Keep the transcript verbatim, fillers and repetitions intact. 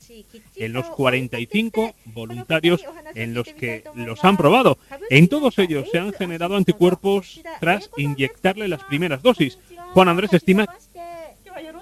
en los cuarenta y cinco voluntarios en los que los han probado. En todos ellos se han generado anticuerpos tras inyectarle las primeras dosis. Juan Andrés estima